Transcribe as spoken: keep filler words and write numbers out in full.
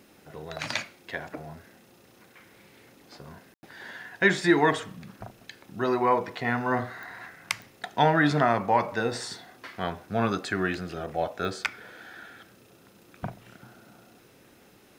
the lens cap on. So as you see, it works really well with the camera. Only reason I bought this, well, one of the two reasons that I bought this,